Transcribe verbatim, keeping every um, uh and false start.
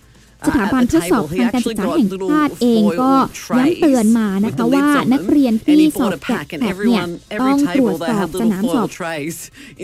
สถาบันทดสอบทางการศึกษาแห่งชาติเองก็ย้ำเตือนมานะคะว่านักเรียนที่สอบแกะแพทเนี่ยต้องตรวจสอบสนามสอบ